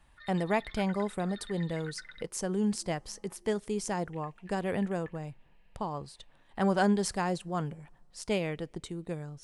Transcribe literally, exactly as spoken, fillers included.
and the rectangle from its windows, its saloon steps, its filthy sidewalk, gutter, and roadway, paused, and with undisguised wonder stared at the two girls.